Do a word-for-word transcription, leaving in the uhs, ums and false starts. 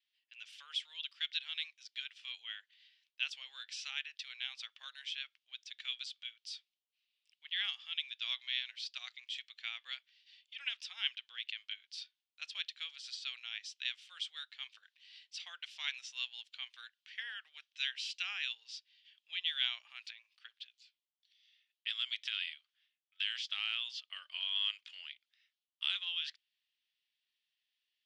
And the first rule to cryptid hunting is good footwear. That's why we're excited to announce our partnership with Tecovas Boots. When you're out hunting the Dogman or stalking Chupacabra, you don't have time to break in boots. That's why Tecovas is so nice. They have first wear comfort. It's hard to find this level of comfort paired with their styles when you're out hunting cryptids. And let me tell you, their styles are on point. I've always